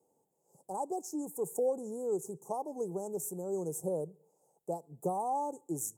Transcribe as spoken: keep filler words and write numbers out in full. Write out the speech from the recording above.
And I bet you for forty years, he probably ran the scenario in his head that God is